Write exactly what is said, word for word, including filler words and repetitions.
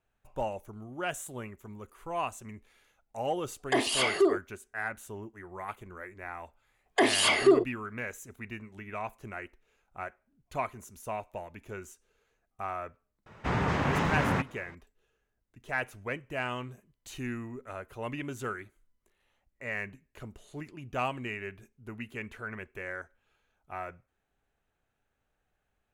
softball, from wrestling, from lacrosse. I mean, all the spring sports are just absolutely rocking right now. And we would be remiss if we didn't lead off tonight uh, talking some softball, because uh, this past weekend, the Cats went down to uh, Columbia, Missouri, and completely dominated the weekend tournament there. Uh,